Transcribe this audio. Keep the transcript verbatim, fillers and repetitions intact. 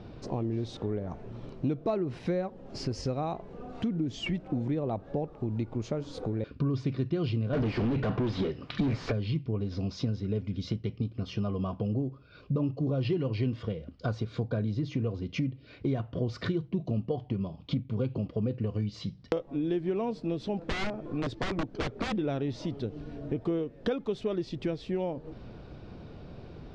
en milieu scolaire. Ne pas le faire, ce sera tout de suite ouvrir la porte au décrochage scolaire. Pour le secrétaire général des Journées Camposiennes, il s'agit pour les anciens élèves du lycée technique national Omar Bongo d'encourager leurs jeunes frères à se focaliser sur leurs études et à proscrire tout comportement qui pourrait compromettre leur réussite. Les violences ne sont pas, n'est-ce pas, la clé de la réussite et que quelles que soient les situations